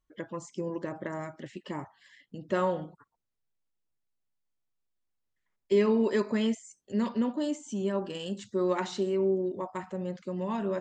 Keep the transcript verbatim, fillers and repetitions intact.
para conseguir um lugar para para ficar. Então, eu, eu conheci, não, não conhecia alguém, tipo, eu achei o, o apartamento que eu moro,